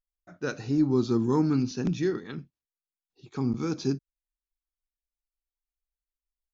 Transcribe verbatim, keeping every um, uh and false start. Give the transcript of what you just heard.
that he was a Roman centurion, he converted